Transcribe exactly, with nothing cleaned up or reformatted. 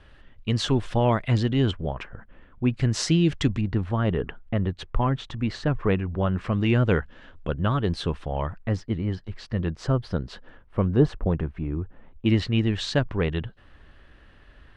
Insofar as it is water, we conceive to be divided, and its parts to be separated one from the other, but not insofar as it is extended substance. From this point of view, it is neither separated